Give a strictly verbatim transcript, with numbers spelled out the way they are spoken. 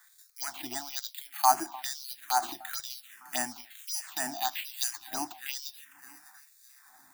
Once again, we have the composite fin, the plastic coating, and the steel fin actually has built-in